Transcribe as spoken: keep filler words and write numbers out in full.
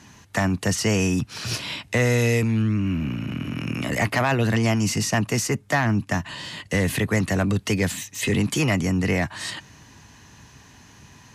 settantasei, ehm, a cavallo tra gli anni sessanta e settanta eh, frequenta la bottega fiorentina di Andrea